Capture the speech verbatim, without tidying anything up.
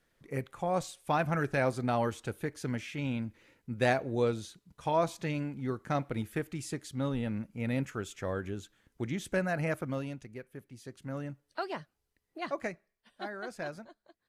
It costs five hundred thousand dollars to fix a machine that was costing your company fifty-six million dollars in interest charges. Would you spend that half a million to get fifty-six million dollars? Oh, yeah. Yeah. Okay. I R S hasn't.